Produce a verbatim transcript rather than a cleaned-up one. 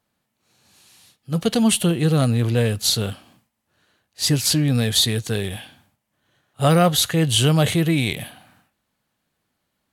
Ну, потому что Иран является сердцевиной всей этой арабской джамахирии.